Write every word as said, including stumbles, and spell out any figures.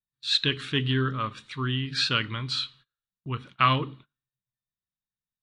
stick figure of three segments without